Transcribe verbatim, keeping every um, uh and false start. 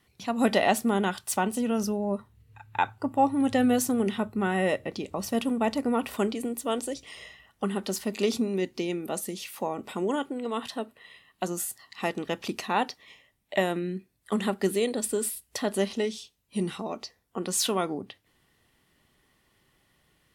Ich habe heute erstmal nach zwanzig oder so abgebrochen mit der Messung und habe mal die Auswertung weitergemacht von diesen zwanzig und habe das verglichen mit dem, was ich vor ein paar Monaten gemacht habe. Also es ist halt ein Replikat ähm, und habe gesehen, dass es tatsächlich hinhaut. Und das ist schon mal gut.